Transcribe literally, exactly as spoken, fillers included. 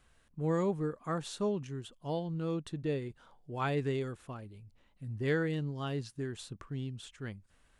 Moreover, our soldiers all know today why they are fighting, and therein lies their supreme strength.